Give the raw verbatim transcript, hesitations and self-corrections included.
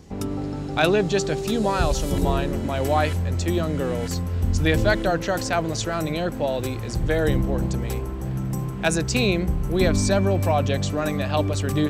I live just a few miles from the mine with my wife and two young girls, so the effect our trucks have on the surrounding air quality is very important to me. As a team, we have several projects running that help us reduce